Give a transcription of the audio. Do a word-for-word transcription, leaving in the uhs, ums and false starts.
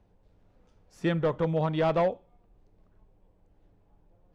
CM doctor Mohan Yadav